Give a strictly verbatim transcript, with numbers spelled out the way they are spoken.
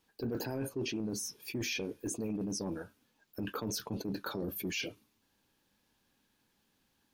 The botanical genus "Fuchsia" is named in his honour, and consequently the colour fuchsia.